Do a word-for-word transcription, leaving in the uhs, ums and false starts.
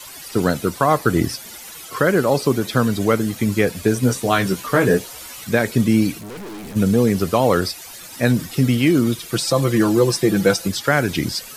to rent their properties. Credit also determines whether you can get business lines of credit that can be literally in the millions of dollars and can be used for some of your real estate investing strategies.